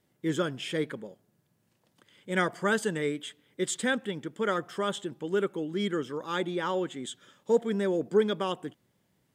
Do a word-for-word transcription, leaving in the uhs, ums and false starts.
is unshakable. In our present age, it's tempting to put our trust in political leaders or ideologies, hoping they will bring about the